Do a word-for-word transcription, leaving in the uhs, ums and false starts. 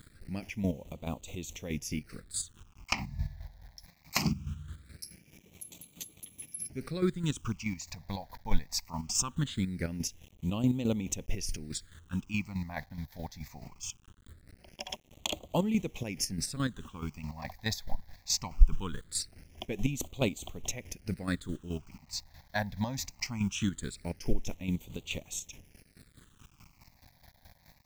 much more about his trade secrets. The clothing is produced to block bullets from submachine guns, nine millimeter pistols, and even Magnum forty-fours. Only the plates inside the clothing, like this one, stop the bullets, but these plates protect the vital organs, and most trained shooters are taught to aim for the chest.